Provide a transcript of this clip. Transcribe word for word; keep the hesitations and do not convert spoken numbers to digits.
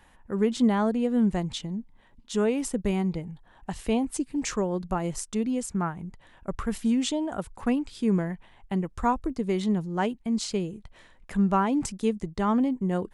originality of invention, joyous abandon, a fancy controlled by a studious mind, a profusion of quaint humor, and a proper division of light and shade, combine to give the dominant note